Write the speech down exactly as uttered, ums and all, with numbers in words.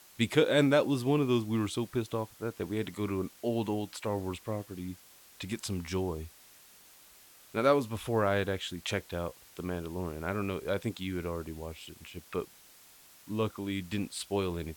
Because and that was one of those, we were so pissed off at that that we had to go to an old old Star Wars property to get some joy. Now that was before I had actually checked out The Mandalorian. I don't know, I think you had already watched it and shit, but luckily didn't spoil anything